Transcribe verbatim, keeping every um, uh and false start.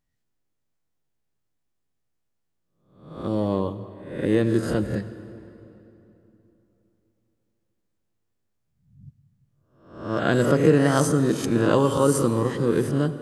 اه، ايام بيت خالتك. آه، انا فاكر ان احنا اصلا من الاول خالص لما رحنا وقفنا